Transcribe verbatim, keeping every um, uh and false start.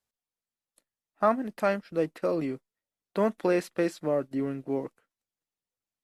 How many times should I tell you, don't play spacebar during work?